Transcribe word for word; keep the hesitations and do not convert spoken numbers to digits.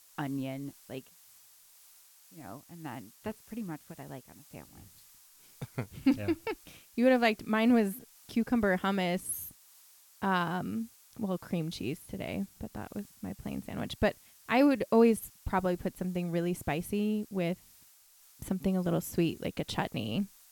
onion, like, you know, and then that's pretty much what I like on a sandwich. Yeah. You would have liked, mine was cucumber hummus, um, well, cream cheese today, but that was my plain sandwich. But I would always probably put something really spicy with something a little sweet, like a chutney.